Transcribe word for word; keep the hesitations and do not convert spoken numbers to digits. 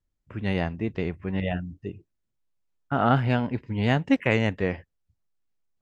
Ibunya Yanti deh, ibunya Yanti. Ah, ah, yang ibunya Yanti kayaknya deh.